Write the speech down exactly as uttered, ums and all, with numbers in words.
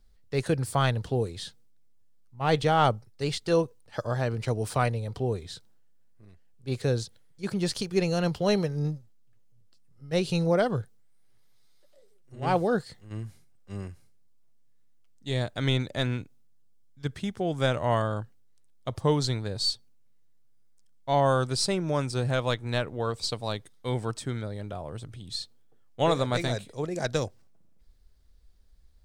they couldn't find employees. My job, they still are having trouble finding employees hmm. because you can just keep getting unemployment and making whatever. Mm. Why work? Mm. Mm. Yeah, I mean, and the people that are opposing this are the same ones that have like net worths of like over two million dollars a piece. One yeah, of them, I think. Got, oh, they got dough.